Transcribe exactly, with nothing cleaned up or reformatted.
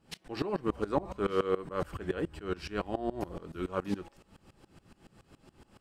Bonjour, je me présente, euh, bah, Frédéric, gérant de Graveline Optique.